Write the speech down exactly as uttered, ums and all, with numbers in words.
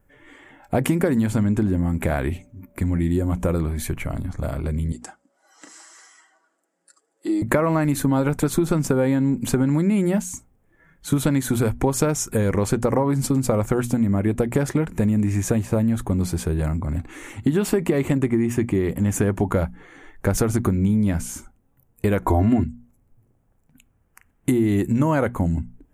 a quien cariñosamente le llamaban Cari, que moriría más tarde a los dieciocho años, la, la niñita. Y Caroline y su madrastra Susan se, veían, se ven muy niñas. Susan y sus esposas, eh, Rosetta Robinson, Sarah Thurston y Marietta Kessler, tenían dieciséis años cuando se sellaron con él. Y yo sé que hay gente que dice que en esa época casarse con niñas era común. Y no era común.